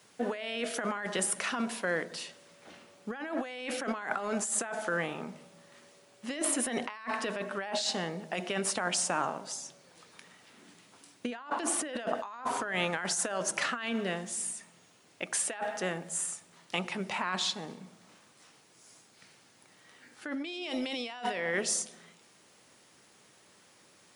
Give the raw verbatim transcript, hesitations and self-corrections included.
away from our discomfort. Run away from our own suffering. This is an act of aggression against ourselves. The opposite of offering ourselves kindness, acceptance, and compassion. For me and many others,